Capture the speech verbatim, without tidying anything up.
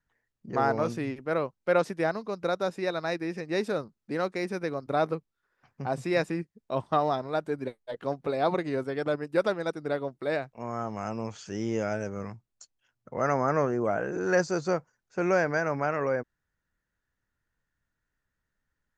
Llegó Mano, al... sí, pero, pero si te dan un contrato así a la nada y te dicen, Jason, dinos qué dices de contrato. Así, así. Ojalá, mano, la tendría compleja porque yo sé que también, yo también la tendría compleja. Ah, mano, sí, vale, pero. Bueno, mano, igual, eso, eso, eso es lo de menos, mano. Lo de